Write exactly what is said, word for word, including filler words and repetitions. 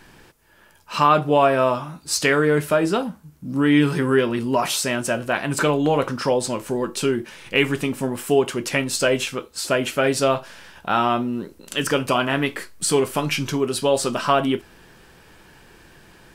Hardwire stereo phaser. Really, really lush sounds out of that. And it's got a lot of controls on it for it too. Everything from a four to a ten stage, stage phaser. Um, it's got a dynamic sort of function to it as well. So the harder you